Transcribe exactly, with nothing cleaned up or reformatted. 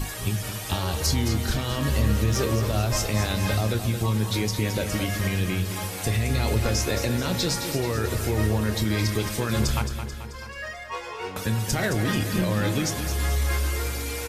uh, to come and visit with us and other people in the G S P N dot T V community, to hang out with us, and not just for, for one or two days, but for an entire, an entire week, or at least